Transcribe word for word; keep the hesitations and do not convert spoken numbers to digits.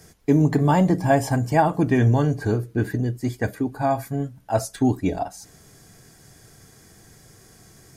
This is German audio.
Im Gemeindeteil Santiago del Monte befindet sich der Flughafen Asturias.